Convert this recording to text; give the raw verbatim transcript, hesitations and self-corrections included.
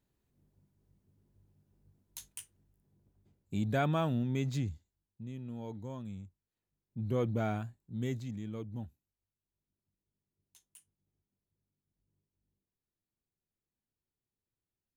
Ìdá márùn-ún méjì nínú ọgọ́rin dọ́gba méjìlélọ́gbọ̀n.